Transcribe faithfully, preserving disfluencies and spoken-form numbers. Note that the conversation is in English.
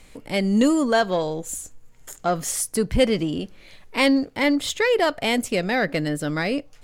and new levels of stupidity and and straight up anti-Americanism, right?